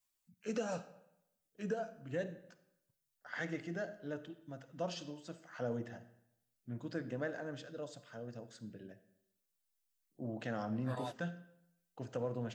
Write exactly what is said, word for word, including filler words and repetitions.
ايه ده؟ ايه ده بجد؟ حاجه كده لا ت... ما تقدرش توصف حلاوتها. من كتر الجمال انا مش قادر اوصف حلاوتها، اقسم بالله. وكانوا عاملين اه. كفته. كفته برضو